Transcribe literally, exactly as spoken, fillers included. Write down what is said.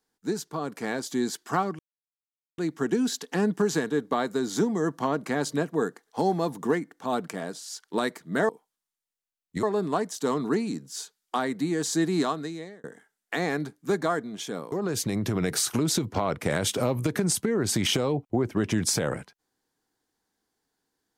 This podcast is proudly produced and presented by the Zoomer Podcast Network, home of great podcasts like Merrill, Yorlin Lightstone Reads, Idea City on the Air, and The Garden Show. You're listening to an exclusive podcast of The Conspiracy Show with Richard Syrett.